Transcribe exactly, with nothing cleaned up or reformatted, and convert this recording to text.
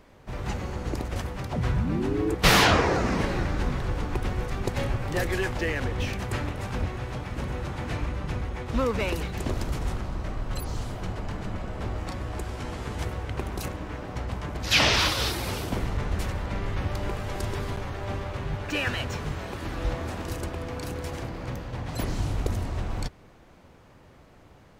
Negative damage. Moving. Damn it.